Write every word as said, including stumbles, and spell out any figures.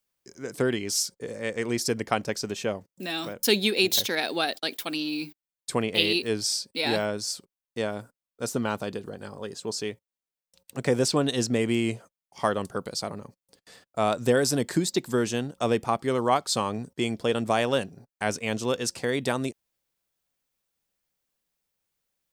thirties, at least in the context of the show. No. But, so you aged okay. her at what, like twenty? twenty-eight is, yeah. Yeah, is, yeah. That's the math I did right now, at least. We'll see. Okay, this one is maybe hard on purpose. I don't know. Uh, there is an acoustic version of a popular rock song being played on violin as Angela is carried down the